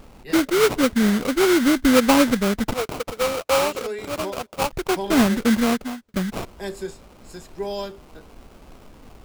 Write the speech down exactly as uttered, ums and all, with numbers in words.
Yeah. To speak with me, it really would be advisable to take such a very old and prudent and practical friend into our confidence. And this, this broad,